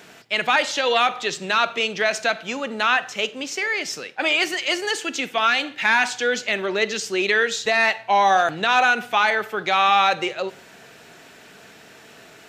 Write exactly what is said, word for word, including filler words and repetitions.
And if I show up just not being dressed up, you would not take me seriously. I mean, isn't, isn't this what you find? Pastors and religious leaders that are not on fire for God, the